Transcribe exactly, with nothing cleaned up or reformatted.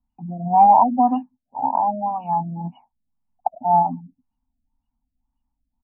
هو اه مرض، اه يعني آم،